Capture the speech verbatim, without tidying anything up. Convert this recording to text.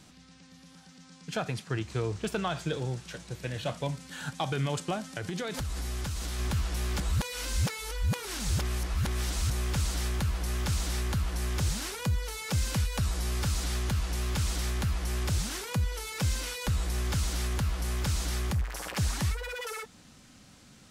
which I think is pretty cool. Just a nice little trick to finish up on. I've been Multiplier. Hope you enjoyed.